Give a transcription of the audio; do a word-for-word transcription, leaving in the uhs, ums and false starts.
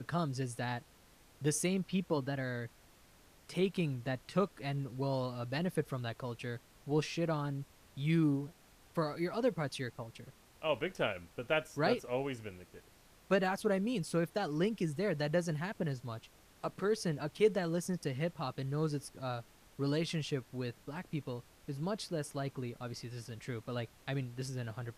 comes is that the same people that are taking that took and will uh, benefit from that culture will shit on you for your other parts of your culture. Oh, big time. But that's right? That's always been the case. But that's what I mean. So if that link is there, that doesn't happen as much. A person, a kid that listens to hip hop and knows its uh, relationship with black people is much less likely. Obviously, this isn't true, but like, I mean, this isn't one hundred